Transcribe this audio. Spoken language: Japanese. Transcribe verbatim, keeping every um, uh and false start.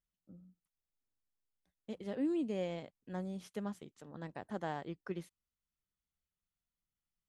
うん、え、じゃあ海で何してますいつも？なんかただゆっくりす。